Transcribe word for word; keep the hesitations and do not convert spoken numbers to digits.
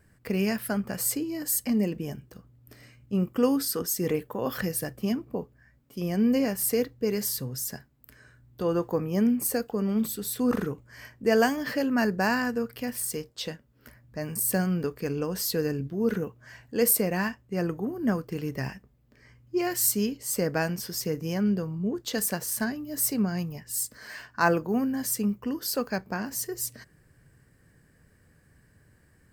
crea fantasías en el viento. Incluso si recoges a tiempo, tiende a ser perezosa. Todo comienza con un susurro del ángel malvado que acecha, pensando que el ocio del burro le será de alguna utilidad. Y así se van sucediendo muchas hazañas y mañas, algunas incluso capaces